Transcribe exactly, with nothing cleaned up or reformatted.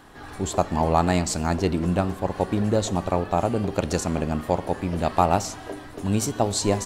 Ustadz Maulana yang sengaja diundang Forkopimda Sumatera Utara dan bekerja sama dengan Forkopimda Palas mengisi tausiah